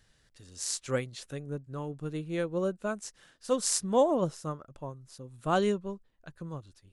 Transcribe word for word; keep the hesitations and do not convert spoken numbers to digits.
'Tis a strange thing that nobody here will advance so small a sum upon so valuable a commodity.